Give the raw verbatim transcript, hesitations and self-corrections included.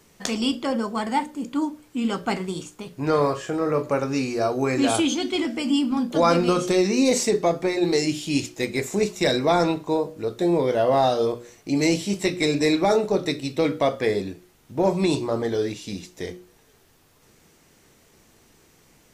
Papelito lo guardaste tú y lo perdiste. No, yo no lo perdí, abuela. Pero si yo te lo pedí un montón Cuando de veces. Te di ese papel me dijiste que fuiste al banco, lo tengo grabado, y me dijiste que el del banco te quitó el papel. Vos misma me lo dijiste.